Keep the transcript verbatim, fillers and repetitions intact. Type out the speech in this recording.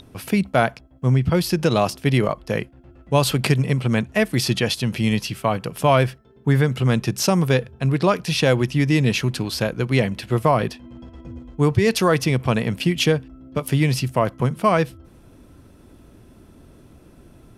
of feedback when we posted the last video update. Whilst we couldn't implement every suggestion for Unity five point five, we've implemented some of it and we'd like to share with you the initial toolset that we aim to provide. We'll be iterating upon it in future, but for Unity five point five,